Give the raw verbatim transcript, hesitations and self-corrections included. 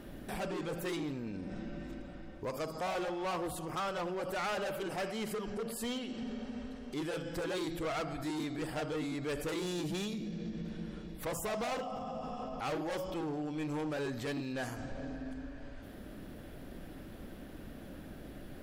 حبيبتين. وقد قال الله سبحانه وتعالى في الحديث القدسي: إذا ابتليت عبدي بحبيبتيه فصبر عوضته منهما الجنة.